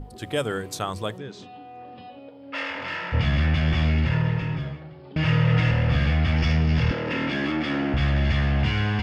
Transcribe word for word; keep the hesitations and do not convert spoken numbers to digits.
Together it sounds like this.